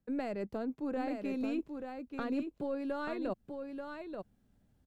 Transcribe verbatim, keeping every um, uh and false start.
marathon पुराय केली आणि पयलो आयलो पयलो आयलो